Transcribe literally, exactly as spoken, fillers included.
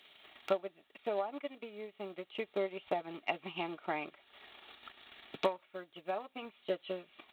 But with, so I'm going to be using the two thirty-seven as a hand crank, both for developing stitches